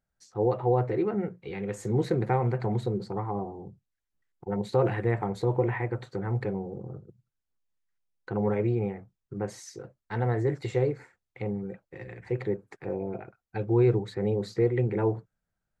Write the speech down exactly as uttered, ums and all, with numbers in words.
هو هو تقريبا يعني، بس الموسم بتاعهم ده كان موسم بصراحة، على مستوى الأهداف، على مستوى كل حاجة، توتنهام كانوا كانوا مرعبين يعني. بس أنا ما زلت شايف إن آه، فكرة آه، أجويرو وسانيه وستيرلينج لو